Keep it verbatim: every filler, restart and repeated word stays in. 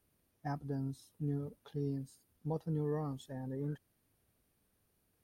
Abundance cleans motor neurons and interneurons.